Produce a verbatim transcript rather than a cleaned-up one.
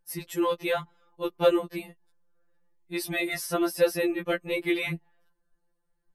सी चुनौतियां उत्पन्न होती हैं। इसमें इस समस्या से निपटने के लिए